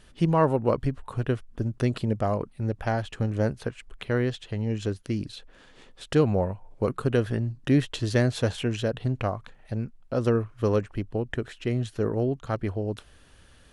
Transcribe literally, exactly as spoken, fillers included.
He marveled what people could have been thinking about in the past to invent such precarious tenures as these. Still more, what could have induced his ancestors at Hintock and other village people to exchange their old copyholds